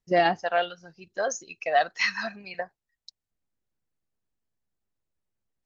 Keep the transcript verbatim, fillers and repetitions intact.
ya cerrar los ojitos y quedarte dormido.